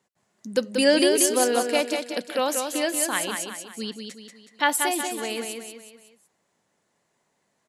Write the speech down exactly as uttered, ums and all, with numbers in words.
The buildings were located across hillsides with passageways